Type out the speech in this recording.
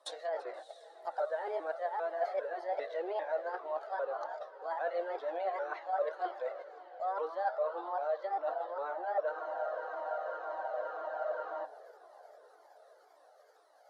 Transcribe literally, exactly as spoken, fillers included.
صفاته، فقد علم تعالى في الأزل جميع ما هو خالق، وعلم جميع أحوال خلقه ورزاقهم وآجالهم وأعمالهم.